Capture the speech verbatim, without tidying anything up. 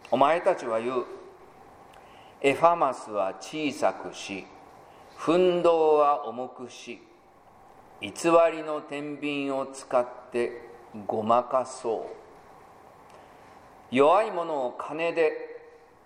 お前たちは言う。エファマスは小さくし、奮闘は重くし、偽りの天秤を使ってごまかそう。弱い者を金で、